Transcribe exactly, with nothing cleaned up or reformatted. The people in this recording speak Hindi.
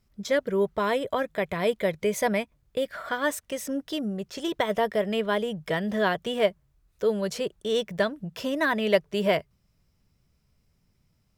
जब रोपाई और कटाई करते समय एक खास किस्म की मिचली पैदा करने वाली गंध आती है तो मुझे एकदम घिन आने लगती है।